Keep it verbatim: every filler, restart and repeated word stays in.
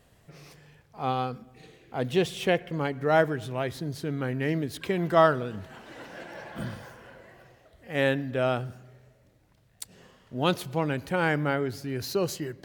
Uh, I just checked my driver's license, and my name is Ken Garland. And uh, once upon a time, I was the associate